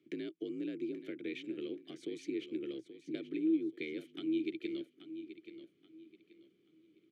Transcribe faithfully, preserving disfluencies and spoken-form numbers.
ത്തിന് ഒന്നിലധികം ഫെഡറേഷനുകളോ അസോസിയേഷനുകളോ W U K F അംഗീകരിക്കുന്നു.